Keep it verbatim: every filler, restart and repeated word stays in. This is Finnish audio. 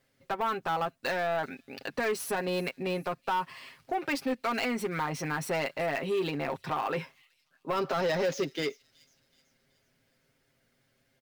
Vantaalla ö, töissä, niin, niin tota, kumpis nyt on ensimmäisenä se ö, hiilineutraali? Vantaa ja Helsinki